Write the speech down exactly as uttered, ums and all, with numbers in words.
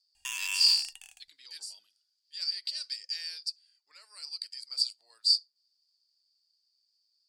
It's, it can be overwhelming. Yeah, it can be. And whenever I look at these message boards,